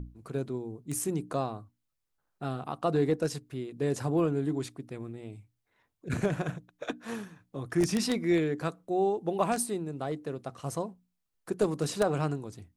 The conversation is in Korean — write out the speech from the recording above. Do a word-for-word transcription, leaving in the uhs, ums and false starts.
그래도 있으니까, 아, 아까도 얘기했다시피 내 자본을 늘리고 싶기 때문에, 어, 그 지식을 갖고 뭔가 할 수 있는 나이대로 딱 가서, 그때부터 시작을 하는 거지.